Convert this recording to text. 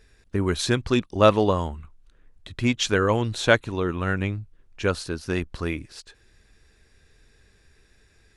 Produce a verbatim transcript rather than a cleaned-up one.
They were simply let alone to teach their own secular learning just as they pleased.